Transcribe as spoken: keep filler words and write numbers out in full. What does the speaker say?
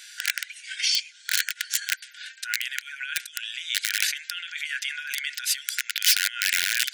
También he podido hablar con Lee, que regenta una pequeña tienda de alimentación junto a su madre.